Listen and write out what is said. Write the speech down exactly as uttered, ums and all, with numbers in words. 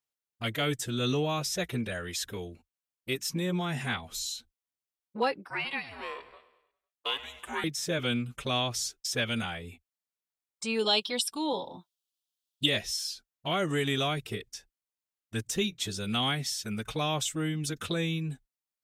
I go to Leloir Secondary School. It's near my house. What grade are you in? I'm in grade seven, class seven A. Do you like your school? Yes, I really like it. The teachers are nice and the classrooms are clean.